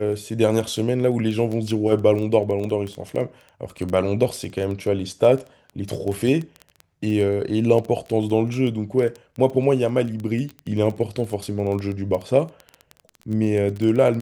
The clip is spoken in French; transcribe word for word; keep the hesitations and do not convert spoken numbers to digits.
heu, ces dernières semaines là où les gens vont se dire: «Ouais, ballon d'or, ballon d'or», ils s'enflamment. Alors que ballon d'or, c'est quand même, tu vois, les stats, les trophées et heu et l'importance dans le jeu. Donc ouais, moi pour moi, Yamal, il brille, il est important forcément dans le jeu du Barça, mais heu, de là à le